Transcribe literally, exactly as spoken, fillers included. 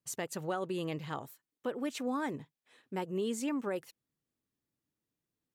aspects of well-being and health. But which one? Magnesium Breakthrough